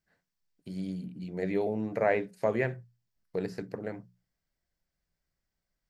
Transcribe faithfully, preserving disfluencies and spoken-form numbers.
y, y me dio un ride Fabián. ¿Cuál es el problema?